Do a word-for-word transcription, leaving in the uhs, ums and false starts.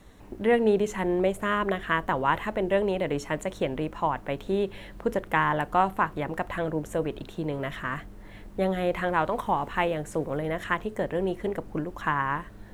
เรื่องนี้ดิฉันไม่ทราบนะคะแต่ว่าถ้าเป็นเรื่องนี้เดี๋ยวดิฉันจะเขียนรีพอร์ตไปที่ผู้จัดการแล้วก็ฝากย้ำกับทางรูมเซอร์วิสอีกทีนึงนะคะยังไงทางเราต้องขออภัยอย่างสูงเลยนะคะที่เกิดเรื่องนี้ขึ้นกับคุณลูกค้า